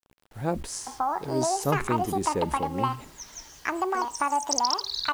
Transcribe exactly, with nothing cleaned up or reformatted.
Perhaps there is something to be said for me.